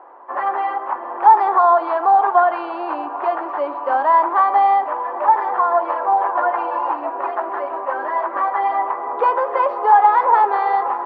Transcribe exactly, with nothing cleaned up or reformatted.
دانه های مروارید که دوستش دارن همه، دانه های مروارید که دوستش دارن همه، که دوستش دارن همه.